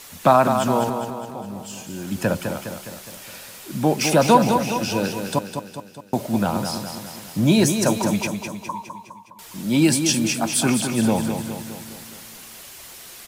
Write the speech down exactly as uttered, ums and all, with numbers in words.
bardzo pomóc literatura. Bo świadomość, że to, to, to wokół nas nie jest całkowicie, nie jest czymś absolutnie nowym.